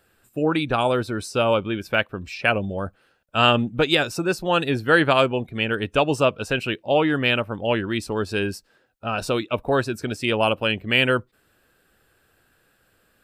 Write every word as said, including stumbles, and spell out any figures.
forty dollars or so. I believe it's back from Shadowmoor. Um, but yeah, so this one is very valuable in Commander. It doubles up essentially all your mana from all your resources. Uh, so, of course, it's going to see a lot of play in Commander.